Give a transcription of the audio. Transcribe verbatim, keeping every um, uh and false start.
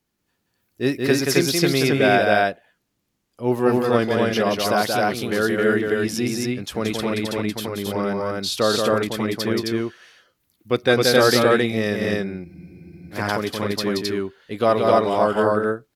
Because it, it seems to me that, that overemployment and job stacking is very, very, very easy in twenty twenty, twenty twenty-one, start of twenty twenty-two. But then, but then starting, starting in, in twenty twenty-two, it got, it got a lot harder.